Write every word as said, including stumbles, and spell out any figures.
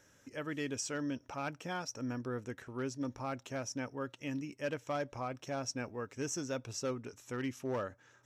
Everyday Discernment Podcast, a member of the Charisma Podcast Network and the Edify Podcast Network. This is episode thirty-four.